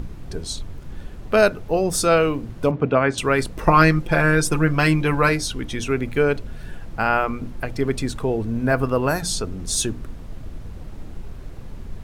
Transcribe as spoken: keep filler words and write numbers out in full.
But also Dumper Dice Race, Prime Pairs, the Remainder Race, which is really good. Um, activities called Nevertheless and Super